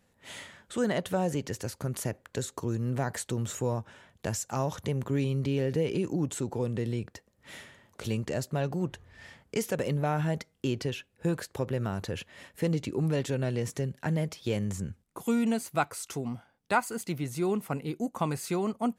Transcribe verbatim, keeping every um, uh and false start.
So in etwa sieht es das Konzept des grünen Wachstums vor, das auch dem Green Deal der E U zugrunde liegt. Klingt erstmal gut, ist aber in Wahrheit ethisch höchst problematisch, findet die Umweltjournalistin Annette Jensen. Grünes Wachstum. Das ist die Vision von E U-Kommission und